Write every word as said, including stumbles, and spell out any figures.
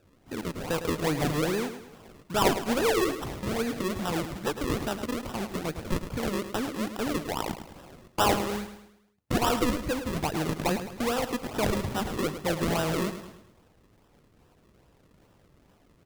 That they were young. Now, you know, crazy how this is something something like particularly underground. Um, what I've been thinking about, you know, like, throughout this film, especially the wild